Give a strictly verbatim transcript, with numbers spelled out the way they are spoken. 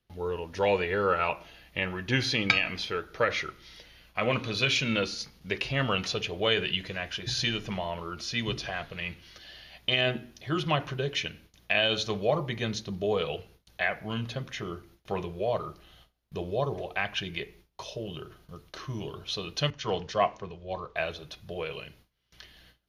where it'll draw the air out and reducing the atmospheric pressure. I want to position this the camera in such a way that you can actually see the thermometer and see what's happening. And here's my prediction. As the water begins to boil at room temperature for the water, the water will actually get colder or cooler. So the temperature will drop for the water as it's boiling.